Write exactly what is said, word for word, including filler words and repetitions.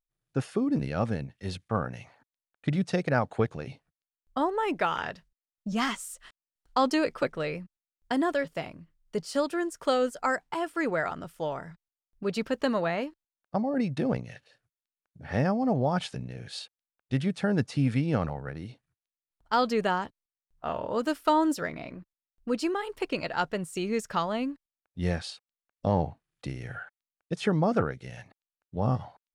The food in the oven is burning. Could you take it out quickly? Oh my God. Yes, I'll do it quickly. Another thing, the children's clothes are everywhere on the floor. Would you put them away? I'm already doing it. Hey, I want to watch the news. Did you turn the T V on already? I'll do that. Oh, the phone's ringing. Would you mind picking it up and see who's calling? Yes. Oh, dear. It's your mother again. Wow.